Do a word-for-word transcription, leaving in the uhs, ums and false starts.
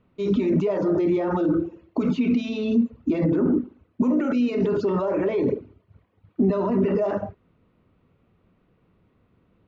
வித்யா தெரியாமல் குச்சிட்டி என்றும் குண்டுடி என்றும் சொல்வார்களே, இந்த வந்துட்டா